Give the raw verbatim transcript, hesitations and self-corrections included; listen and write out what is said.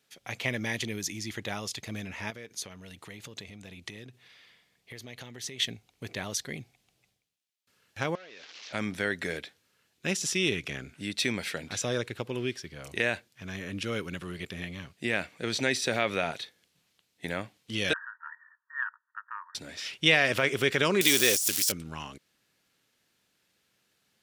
I can't imagine it was easy for Dallas to come in and have it, so I'm really grateful to him that he did. Here's my conversation with Dallas Green. How are you? I'm very good. Nice to see you again. You too, my friend. I saw you like a couple of weeks ago. Yeah. And I enjoy it whenever we get to hang out. Yeah, it was nice to have that, you know? Yeah. It's nice. Yeah, if I if we could only do this, there'd be something wrong.